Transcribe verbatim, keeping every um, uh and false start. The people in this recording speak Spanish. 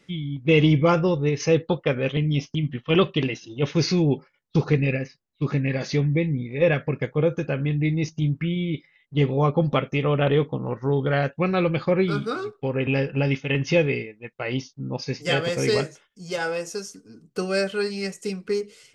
y derivado de esa época de Ren y Stimpy. Fue lo que le siguió, fue su, su, genera- su generación venidera, porque acuérdate también Ren y Stimpy llegó a compartir horario con los Rugrats. Bueno, a lo mejor y, Ajá. y por el- la, la diferencia de, de país, no sé si Y te a haya tocado igual. veces, y a veces tú ves Ren y Stimpy